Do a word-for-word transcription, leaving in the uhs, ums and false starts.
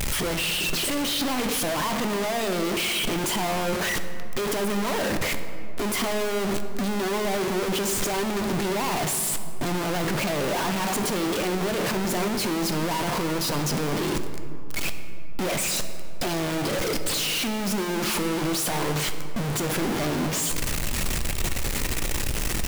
fish, fish like flap and lay until it doesn't work. Until, you know, like, we're just done with the B S. And we're like, okay, I have to take, and what it comes down to is radical responsibility. Yes. And choosing for yourself different things.